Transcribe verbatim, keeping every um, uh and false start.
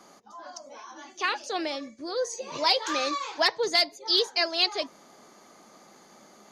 Councilman Bruce Blakeman represents East Atlanta.